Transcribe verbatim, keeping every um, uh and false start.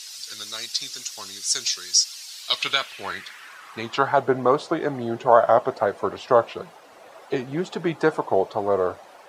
in the nineteenth and twentieth centuries. Up to that point, nature had been mostly immune to our appetite for destruction. It used to be difficult to litter,